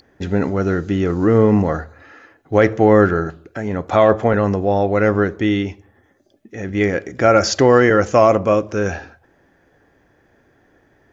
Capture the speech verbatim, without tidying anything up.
whether it be a room or whiteboard or, you know, PowerPoint on the wall, whatever it be. Have you got a story or a thought about the